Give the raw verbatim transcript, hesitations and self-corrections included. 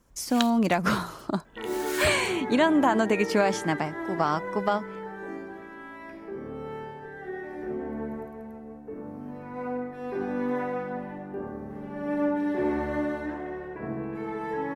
송이라고 이런 단어 되게 좋아하시나 봐요. 꾸벅꾸벅.